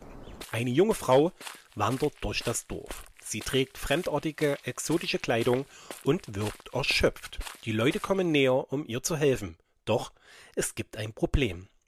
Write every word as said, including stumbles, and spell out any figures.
Eine junge Frau wandert durch das Dorf. Sie trägt fremdartige, exotische Kleidung und wirkt erschöpft. Die Leute kommen näher, um ihr zu helfen. Doch es gibt ein Problem.